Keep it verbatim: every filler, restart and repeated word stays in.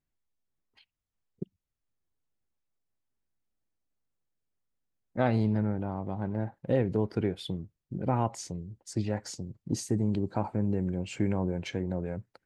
Aynen öyle abi, hani evde oturuyorsun. Rahatsın, sıcaksın. İstediğin gibi kahveni demliyorsun, suyunu alıyorsun, çayını alıyorsun.